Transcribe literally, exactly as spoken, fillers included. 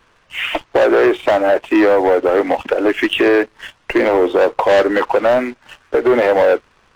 واحدهای صنعتی یا واحدهای مختلفی که توی این حوزه کار میکنن بدون حمایت